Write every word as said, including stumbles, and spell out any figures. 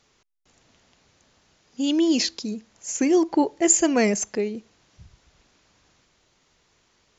мимишки ссылку смской